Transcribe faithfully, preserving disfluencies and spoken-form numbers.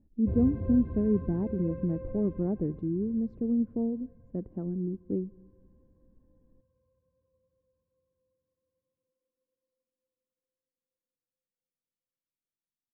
"You don't think very badly of my poor brother, do you, Mister Wingfold?" said Helen meekly.